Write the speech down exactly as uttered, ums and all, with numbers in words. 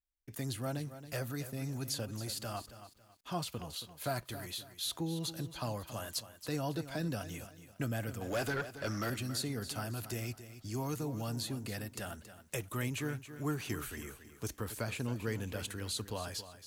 Keep things running, everything would suddenly stop. Hospitals, factories, schools, and power plants, they all depend on you. No matter the weather, emergency, or time of day, you're the ones who get it done. At Grainger, we're here for you with professional-grade industrial supplies.